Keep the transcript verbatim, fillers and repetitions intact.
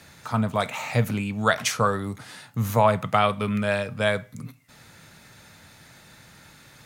kind of like heavily retro vibe about them. They're they're